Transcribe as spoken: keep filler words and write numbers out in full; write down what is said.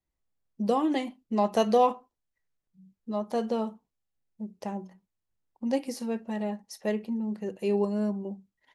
Dó, né? Nota dó. Nota dó. Coitada. Quando é que isso vai parar? Espero que nunca. Eu amo.